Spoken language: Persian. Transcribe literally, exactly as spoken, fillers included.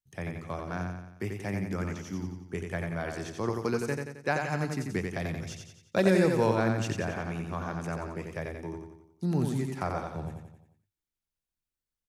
ترین کارمند، بهترین دانشجو، بهترین ورزشکار و خلاصه در همه چیز بهترین باشی. ولی آیا واقعا میشه در همه اینها همزمان بهترین بود؟ این موضوع توهمه.